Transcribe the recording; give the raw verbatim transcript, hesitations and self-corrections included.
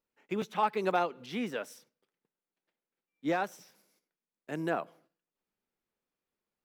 He was talking about Jesus. Yes and no.